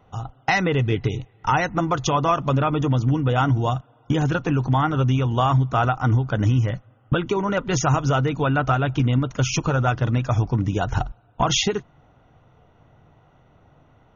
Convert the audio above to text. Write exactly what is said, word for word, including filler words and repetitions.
ऐ मेरे बेटे, आयत नंबर चौदह और पंद्रह में जो मजमून बयान हुआ ये हजरत लुकमान रदी अल्लाह ताला अन्हु का नहीं है, बल्कि उन्होंने अपने साहबजादे को अल्लाह ताला की नेमत का शुक्र अदा करने का हुक्म दिया था और शिर्क